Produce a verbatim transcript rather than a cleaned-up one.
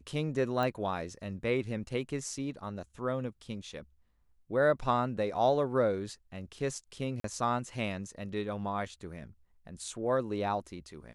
king did likewise, and bade him take his seat on the throne of kingship. Whereupon they all arose, and kissed King Hassan's hands, and did homage to him, and swore lealty to him.